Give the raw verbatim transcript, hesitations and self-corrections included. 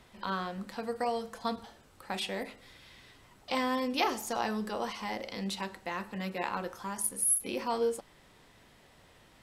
um, CoverGirl Clump Crusher. And yeah, so I will go ahead and check back when I get out of class to see how this